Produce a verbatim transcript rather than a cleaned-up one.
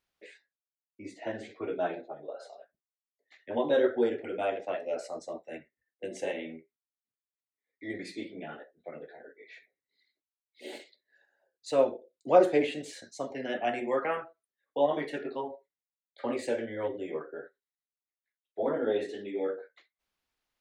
he tends to put a magnifying glass on it. And what better way to put a magnifying glass on something than saying you're going to be speaking on it in front of the congregation. So why is patience something that I need work on? Well, I'm your typical twenty-seven-year-old New Yorker, born and raised in New York,